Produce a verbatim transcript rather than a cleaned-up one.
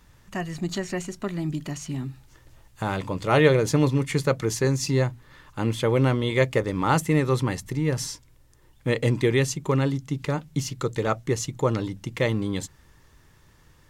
Buenas tardes, muchas gracias por la invitación. Al contrario, agradecemos mucho esta presencia a nuestra buena amiga que además tiene dos maestrías en teoría psicoanalítica y psicoterapia psicoanalítica en niños.